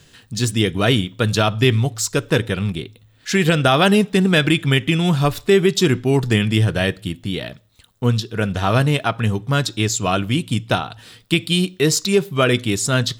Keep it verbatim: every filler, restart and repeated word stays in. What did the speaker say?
ਜਿਸ ਦੀ ਅਗਵਾਈ ਪੰਜਾਬ ਦੇ ਮੁੱਖ ਸਕੱਤਰ ਕਰਨਗੇ। ਸ਼੍ਰੀ ਰੰਧਾਵਾ ਨੇ ਤਿੰਨ ਮੈਂਬਰੀ ਕਮੇਟੀ ਨੂੰ ਹਫ਼ਤੇ ਵਿੱਚ ਰਿਪੋਰਟ ਦੇਣ ਦੀ ਹਦਾਇਤ ਕੀਤੀ ਹੈ। ਉਂਝ ਰੰਧਾਵਾ ਨੇ ਆਪਣੇ ਹੁਕਮਾਂ 'ਚ ਇਹ ਸਵਾਲ ਵੀ ਕੀਤਾ ਕਿ ਕੀ ਐਸ ਟੀ ਐਫ ਵਾਲੇ ਕੇਸਾਂ 'ਚ